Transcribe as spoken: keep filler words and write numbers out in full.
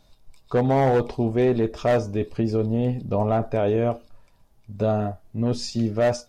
Comment retrouver les traces des prisonniers dans l'intérieur d'un aussi vaste